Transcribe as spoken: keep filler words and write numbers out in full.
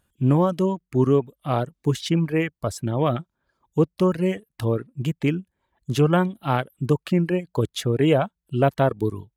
ᱱᱚᱣᱟ ᱫᱚ ᱯᱩᱨᱩᱵᱽ ᱟᱨ ᱯᱩᱪᱷᱤᱢ ᱨᱮ ᱯᱟᱥᱱᱟᱣᱟ, ᱩᱛᱛᱚᱨ ᱨᱮ ᱛᱷᱚᱨ ᱜᱤᱛᱤᱞ ᱡᱚᱞᱟᱝ ᱟᱨ ᱫᱚᱠᱷᱤᱱ ᱨᱮ ᱠᱚᱪᱪᱷᱚ ᱨᱮᱭᱟᱜ ᱞᱟᱛᱟᱨ ᱵᱩᱨᱩ ᱾